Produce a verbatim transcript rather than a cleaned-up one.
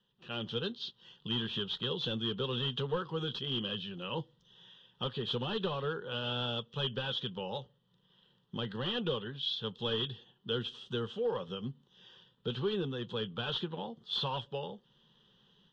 confidence, leadership skills, and the ability to work with a team, as you know. Okay, so my daughter uh, played basketball. My granddaughters have played, there's there are four of them. Between them, they played basketball, softball,